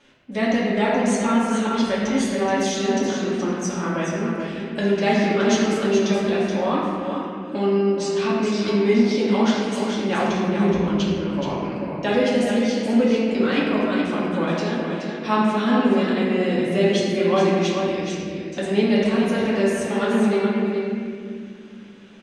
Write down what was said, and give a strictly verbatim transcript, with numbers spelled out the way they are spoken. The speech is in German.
Während der Bewerbungsphase habe ich bei Tesla als Studentin angefangen zu arbeiten, also gleich im Anschluss an den Job davor, und habe mich in München ausschließlich in der Automobilbranche beworben. Dadurch, dass ich unbedingt im Einkauf anfangen wollte, haben Verhandlungen eine sehr wichtige Rolle gespielt. Also neben der Tatsache, dass Verhandlungen